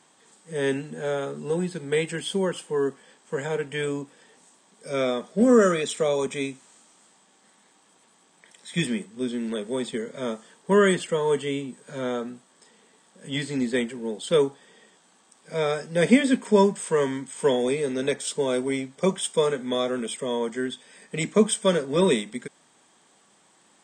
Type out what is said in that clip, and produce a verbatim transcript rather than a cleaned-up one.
And uh, Louie's a major source for, for how to do uh, horary astrology. Excuse me, losing my voice here. Uh, horary astrology um, using these ancient rules. So, uh, now here's a quote from Frawley on the next slide, where he pokes fun at modern astrologers, and he pokes fun at Lilly because